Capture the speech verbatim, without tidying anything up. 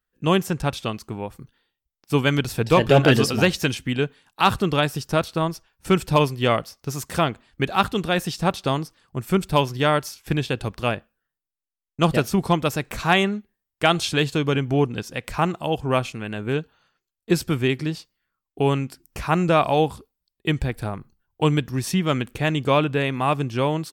neunzehn Touchdowns geworfen. So, wenn wir das verdoppeln, also sechzehn Spiele, achtunddreißig Touchdowns, fünftausend Yards. Das ist krank. Mit achtunddreißig Touchdowns und fünftausend Yards finisht er Top drei. Noch ja. dazu kommt, dass er kein ganz schlechter über den Boden ist. Er kann auch rushen, wenn er will, ist beweglich und kann da auch Impact haben. Und mit Receiver, mit Kenny Golladay, Marvin Jones